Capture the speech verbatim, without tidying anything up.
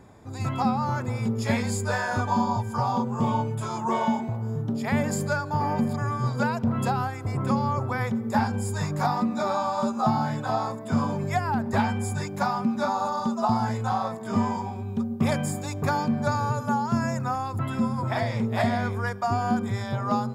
The party chased them all from room to room, chased them all through that tiny doorway. Dance the conga line of doom, yeah, dance the conga line of doom. It's the conga line of doom. Hey, everybody run.